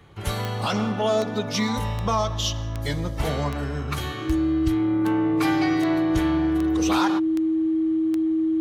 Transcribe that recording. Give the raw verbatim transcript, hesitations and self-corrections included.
Unplug the jukebox in the corner, 'cause I